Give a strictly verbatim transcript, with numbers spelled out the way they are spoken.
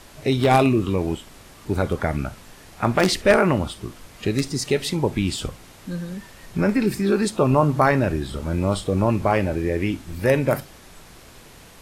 ε, για άλλους λόγους που θα το κάμνα. Αν πάει πέραν όμως του και δεις τη σκέψη από πίσω, mm-hmm. να αντιληφθείς ότι στο non-binary ζώμα, ενώ στο non-binary, δηλαδή δεν τα